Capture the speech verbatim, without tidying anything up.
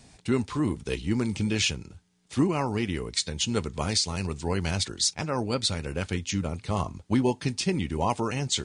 to improve the human condition. Through our radio extension of Advice Line with Roy Masters and our website at F H U dot com, we will continue to offer answers